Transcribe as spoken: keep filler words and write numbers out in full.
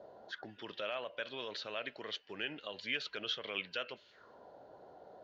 Es comportarà la pèrdua del salari corresponent als dies que no s'ha realitzat el